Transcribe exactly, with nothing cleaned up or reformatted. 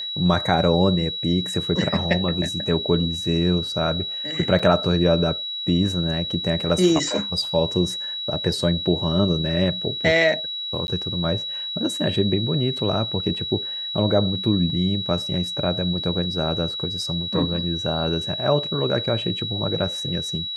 o Macarone, Pizza, fui para Roma, visitei o Coliseu, sabe? Fui para aquela Torre da Pisa, né? Que tem aquelas Isso. famosas fotos da pessoa empurrando, né? Por, por É, volta e tudo mais. Mas assim, achei bem bonito lá, porque, tipo, é um lugar muito limpo, assim, a estrada é muito organizada, as coisas são muito uhum. organizadas. É outro lugar que eu achei, tipo, uma gracinha, assim.